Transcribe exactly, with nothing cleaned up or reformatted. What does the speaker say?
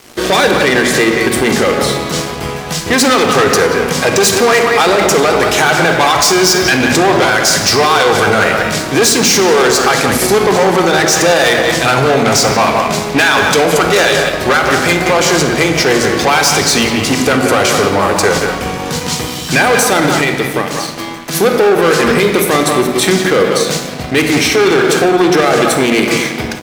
Apply the painter's tape between coats. Here's another pro tip. At this point, I like to let the cabinet boxes and the door backs dry overnight. This ensures I can flip them over the next day and I won't mess them up. Now, don't forget, wrap your paintbrushes and paint trays in plastic so you can keep them fresh for tomorrow too. Now it's time to paint the fronts. Flip over and paint the fronts with two coats, making sure they're totally dry between each.